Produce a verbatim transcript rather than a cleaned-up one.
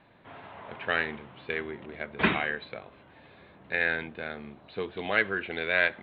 of trying to say we, we have this higher self. And um, so, so my version of that